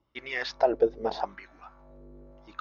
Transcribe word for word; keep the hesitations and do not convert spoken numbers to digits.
La línea es tal vez más ambigua.